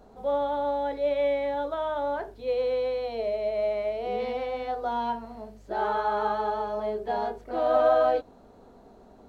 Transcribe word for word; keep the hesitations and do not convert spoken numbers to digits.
Болело тело солдатское.